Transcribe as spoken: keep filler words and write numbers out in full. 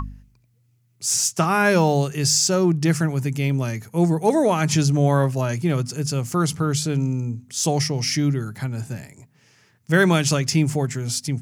style is so different with a game like Over Overwatch is more of like, you know, it's it's a first person social shooter kind of thing. Very much like Team Fortress, Team